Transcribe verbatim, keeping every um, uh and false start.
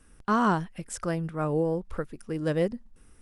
"Ah!" exclaimed Raoul, perfectly livid.